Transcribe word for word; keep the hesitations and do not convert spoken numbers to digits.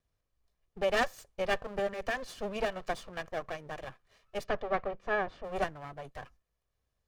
Beraz, erakunde honetan subiranotasunak dauka indarra. Estatu bakoitza subiranoa baita.